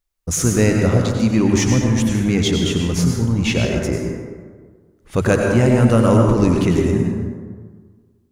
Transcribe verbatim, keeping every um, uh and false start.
ve daha ciddi bir oluşuma dönüştürülmeye çalışılması bunun işareti. Fakat diğer yandan Avrupalı ülkelerin